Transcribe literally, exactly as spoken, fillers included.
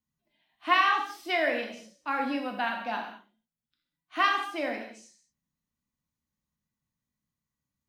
How serious are you about God? How serious?